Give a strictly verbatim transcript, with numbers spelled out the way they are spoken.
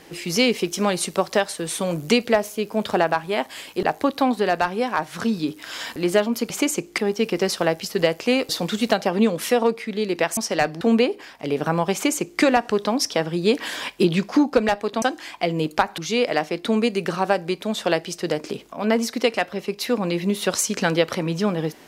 Fusée, effectivement, les supporters se sont déplacés contre la barrière et la potence de la barrière a vrillé. Les agents de sécurité qui étaient sur la piste d'athlée sont tout de suite intervenus, ont fait reculer les personnes. Elle a tombé, elle est vraiment restée, c'est que la potence qui a vrillé. Et du coup, comme la potence, elle n'est pas touchée, elle a fait tomber des gravats de béton sur la piste d'athlée. On a discuté avec la préfecture, on est venu sur site lundi après-midi, on est resté